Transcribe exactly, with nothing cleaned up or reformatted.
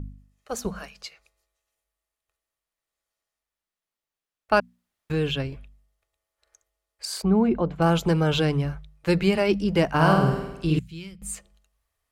Posłuchajcie. Patrz wyżej. Snuj odważne marzenia, wybieraj ideały i wiedz